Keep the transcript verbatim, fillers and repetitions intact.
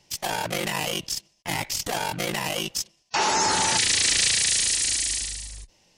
Exterminate! Exterminate!